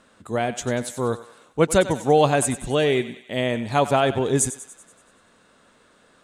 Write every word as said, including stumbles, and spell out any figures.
grad transfer. What type of role has he played, and how valuable is it?